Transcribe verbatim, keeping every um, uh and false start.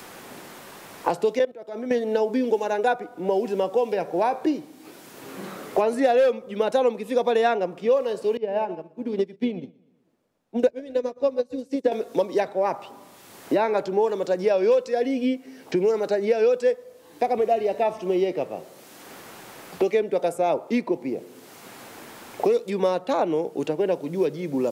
Asitokee mtu akamwambia mimi nina ubingwa mara ngapi, maulize makombe yako wapi? Kuanzia leo Jumatano mkifika pale Yanga, mkiona historia ya Yanga, mkudi kwenye vipindi. Mimi nina makombe sio sita, yako wapi? Yanga tumeona mataji yao yote ya ligi, tumeona mataji yao yote, mpaka medali ya kafu tumeiweka pale. Tokee mtu akasahau, iko pia. Kwa hiyo Jumatano utakwenda kujua jibu la